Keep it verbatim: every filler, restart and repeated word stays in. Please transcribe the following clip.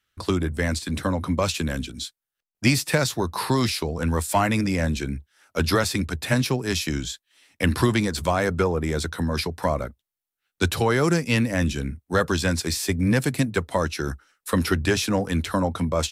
include advanced internal combustion engines. These tests were crucial in refining the engine, addressing potential issues, and proving its viability as a commercial product. The Toyota I N engine represents a significant departure from traditional internal combustion